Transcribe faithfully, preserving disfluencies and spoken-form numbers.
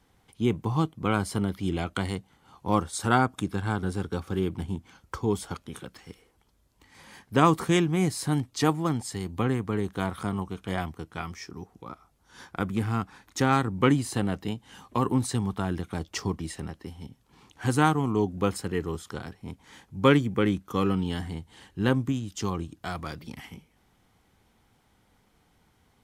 یہ بہت بڑا صنعتی علاقہ ہے اور سراب کی طرح نظر کا فریب نہیں، ٹھوس حقیقت ہے۔ داؤد خیل میں سن چون سے بڑے بڑے کارخانوں کے قیام کا کام شروع ہوا۔ اب یہاں چار بڑی صنعتیں اور ان سے متعلقہ چھوٹی صنعتیں ہیں، ہزاروں لوگ برسر روزگار ہیں، بڑی بڑی کالونیاں ہیں، لمبی چوڑی آبادیاں ہیں۔